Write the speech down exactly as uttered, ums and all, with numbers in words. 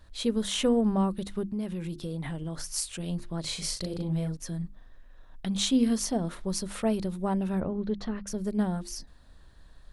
She was sure Margaret would never regain her lost strength while she stayed in Milton, and she herself was afraid of one of her old attacks of the nerves.